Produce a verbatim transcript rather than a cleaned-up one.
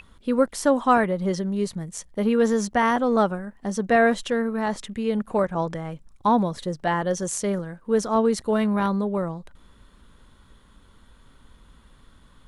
He worked so hard at his amusements that he was as bad a lover as a barrister who has to be in court all day, almost as bad as a sailor who is always going round the world.